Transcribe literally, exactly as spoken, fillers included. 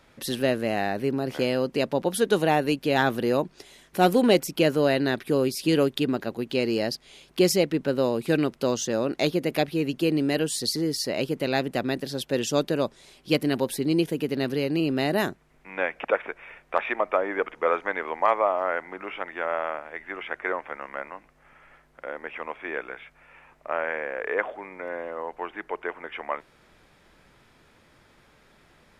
Βέβαια, Δήμαρχε, ότι από απόψε το βράδυ και αύριο θα δούμε έτσι και εδώ ένα πιο ισχυρό κύμα κακοκαιρίας και σε επίπεδο χιονοπτώσεων. Έχετε κάποια ειδική ενημέρωση εσείς, έχετε λάβει τα μέτρα σας περισσότερο για την απόψινή νύχτα και την αυριανή ημέρα? Ναι, κοιτάξτε, τα σήματα ήδη από την περασμένη εβδομάδα ε, μιλούσαν για εκδήλωση ακραίων φαινομένων ε, με χιονοθύελες. Ε, έχουν, ε, οπωσδήποτε έχουν εξομαλυνθεί